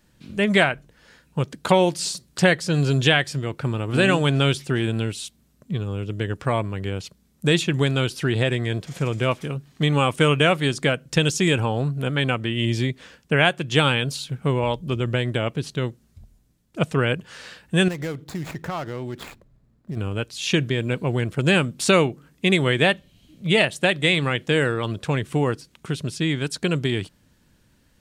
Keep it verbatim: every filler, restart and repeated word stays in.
they've got what the Colts, Texans, and Jacksonville coming up. If they don't win those three, then there's you know there's a bigger problem, I guess. They should win those three heading into Philadelphia. Meanwhile, Philadelphia's got Tennessee at home. That may not be easy. They're at the Giants, who although they're banged up, it's still a threat. And then they go to Chicago, which you know that should be a, a win for them. So anyway, that yes, that game right there on the twenty-fourth, Christmas Eve, that's going to be a